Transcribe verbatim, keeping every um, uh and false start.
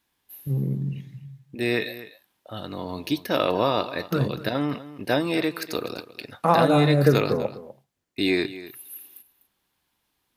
うん。で、あの、ギターは、えっと、はい。ダン、ダンエレクトロだっけな。ああ、ダンエレダンエレクトロっクトロ。ていう